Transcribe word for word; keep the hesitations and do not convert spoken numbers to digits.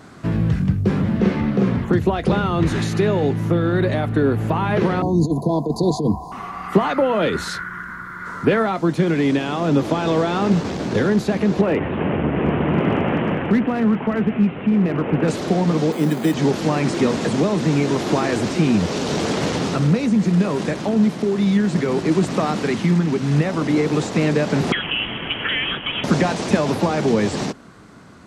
Free Fly Clowns still third after five rounds of competition. Fly Boys, their opportunity now in the final round. They're in second place. Free flying requires that each team member possess formidable individual flying skills as well as being able to fly as a team. Amazing to note that only forty years ago it was thought that a human would never be able to stand up and forgot to tell the Fly Boys.